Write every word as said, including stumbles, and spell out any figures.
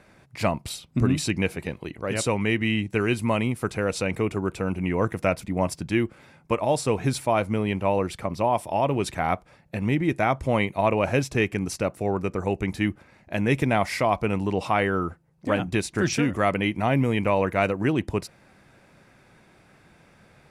jumps pretty mm-hmm. significantly, right? Yep. So maybe there is money for Tarasenko to return to New York if that's what he wants to do, but also his five million dollars comes off Ottawa's cap, and maybe at that point Ottawa has taken the step forward that they're hoping to, and they can now shop in a little higher rent yeah, district sure. too, grab an eight, nine million dollars guy that really puts